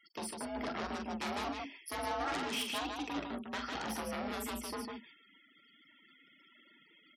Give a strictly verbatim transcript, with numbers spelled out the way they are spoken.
Das ist gerade so eine Stärke nach Auseinandersetzung